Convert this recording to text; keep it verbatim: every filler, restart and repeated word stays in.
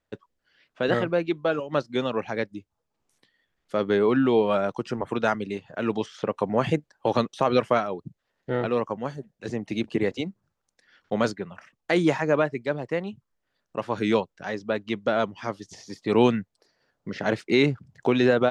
فداخل اه. بقى يجيب بقى القمص جنر والحاجات دي. فبيقول له كوتش المفروض اعمل ايه؟ قال له بص، رقم واحد، هو كان صعب رفيع قوي. اه. قال له رقم واحد لازم تجيب كرياتين وماس جنر. اي حاجه بقى تجيبها تاني رفاهيات، عايز بقى تجيب بقى محفز تستوستيرون مش عارف ايه، كل ده بقى